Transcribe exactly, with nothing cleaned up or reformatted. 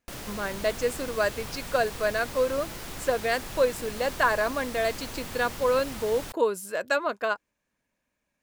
मांडाचे सुरवातीची कल्पना करून सगळ्यांत पयसुल्ल्या तारामंडळाचीं चित्रां पळोवन भोव खोस जाता म्हाका.